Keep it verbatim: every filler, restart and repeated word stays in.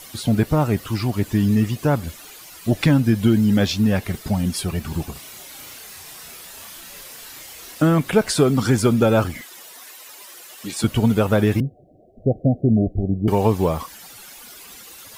Son départ ait toujours été inévitable. Aucun des deux n'imaginait à quel point il serait douloureux. Un klaxon résonne dans la rue. Il se tourne vers Valérie, cherchant ses mots pour lui dire au revoir.